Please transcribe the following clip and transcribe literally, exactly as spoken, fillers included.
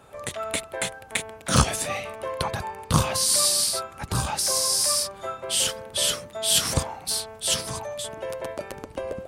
Crever dans d'atroces, atroces sou- sou- souffrances, souffrances.